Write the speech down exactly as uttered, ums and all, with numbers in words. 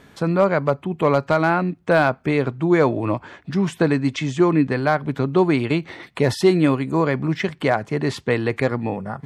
Sampdoria ha battuto l'Atalanta per due a uno, giuste le decisioni dell'arbitro Doveri che assegna un rigore ai blucerchiati ed espelle Carmona.